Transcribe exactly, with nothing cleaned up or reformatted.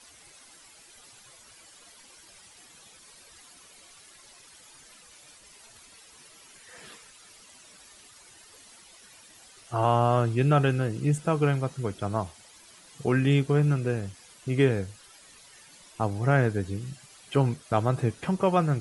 아, 옛날에는 인스타그램 같은 거 있잖아. 올리고 했는데, 이게, 아, 뭐라 해야 되지? 좀 남한테 평가받는